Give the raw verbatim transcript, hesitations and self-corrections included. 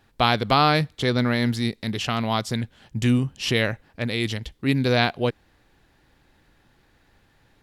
By the by, Jalen Ramsey and Deshaun Watson do share an agent. Read into that what